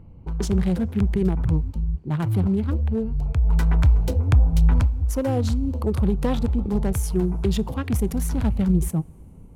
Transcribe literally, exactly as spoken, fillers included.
J'aimerais repulper ma peau, la raffermir un peu. Cela agit contre les taches de pigmentation et je crois que c'est aussi raffermissant.